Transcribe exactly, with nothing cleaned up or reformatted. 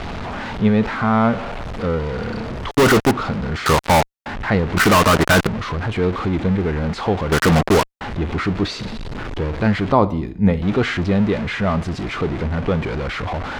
因为他呃拖着不肯的时候，他也不知道到底该怎么说，他觉得可以跟这个人凑合着这么过也不是不行，对，但是到底哪一个时间点是让自己彻底跟他断绝的时候，